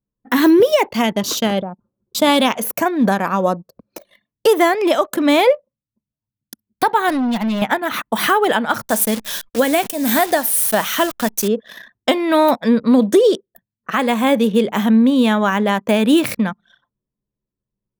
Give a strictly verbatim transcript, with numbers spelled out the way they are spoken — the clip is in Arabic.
أهمية هذا الشارع، شارع إسكندر عوض. إذن لأكمل، طبعاً يعني أنا أحاول أن أختصر، ولكن هدف حلقتي أنه نضيء على هذه الأهمية وعلى تاريخنا